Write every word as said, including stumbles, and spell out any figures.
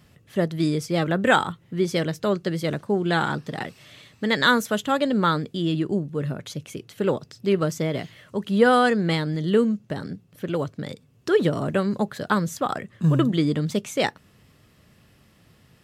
För att vi är så jävla bra. Vi är så jävla stolta, vi är så jävla coola, allt det där. Men en ansvarstagande man är ju oerhört sexigt. Förlåt, det är ju bara att säga det. Och gör män lumpen, förlåt mig, då gör de också ansvar. Mm. Och då blir de sexiga.